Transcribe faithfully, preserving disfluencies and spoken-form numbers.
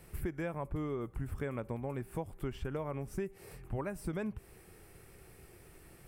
fait d'air un peu plus frais en attendant les fortes chaleurs annoncées pour la semaine.